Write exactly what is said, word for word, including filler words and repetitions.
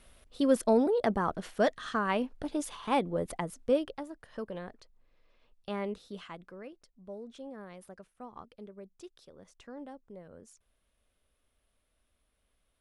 He was only about a foot high, but his head was as big as a coconut. And he had great bulging eyes like a frog and a ridiculous turned-up nose.